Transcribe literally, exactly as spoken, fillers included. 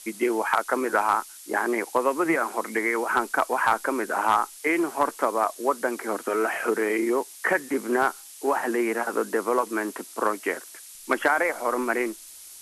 idee waxa kamid aha yani qodobadii aan hordhigay waxaan ka waxa kamid aha in hortaba wadankii horta la xoreeyo kadibna wax la yiraahdo development project mashaariic horumarin